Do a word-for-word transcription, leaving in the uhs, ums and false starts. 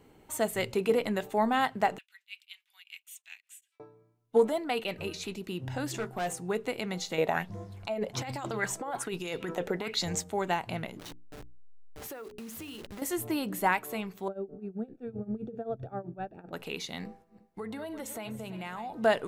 process it to get it in the format that the predict endpoint expects. We'll then make an H T T P post request with the image data and check out the response we get with the predictions for that image. So you see, this is the exact same flow we went through when we developed our web application. We're doing the same thing now, but